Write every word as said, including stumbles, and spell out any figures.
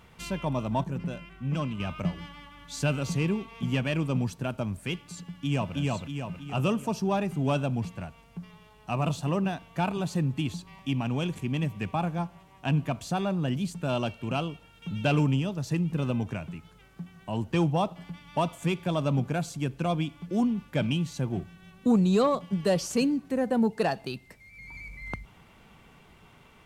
Com a demòcrata no n'hi ha prou. S'ha de ser-ho i haver-ho demostrat en fets i obres. I obres. I obres. Adolfo Suárez ho ha demostrat. A Barcelona, Carles Sentís i Manuel Jiménez de Parga encapçalen la llista electoral de l'Unió de Centre Democràtic. El teu vot pot fer que la democràcia trobi un camí segur. Unió de Centre Democràtic.